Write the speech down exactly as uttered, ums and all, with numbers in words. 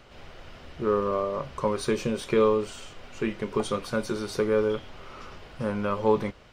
your uh, conversation skills, so you can put some sentences together, and uh, holding